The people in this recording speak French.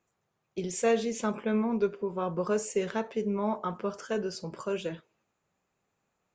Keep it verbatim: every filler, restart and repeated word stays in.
Il s'agit simplement de pouvoir brosser rapidement un portrait de son projet.